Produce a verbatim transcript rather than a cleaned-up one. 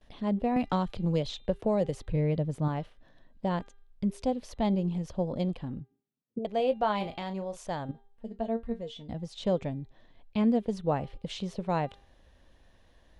had very often wished before this period of his life that, instead of spending his whole income, he had laid by an annual sum for the better provision of his children and of his wife if she survived.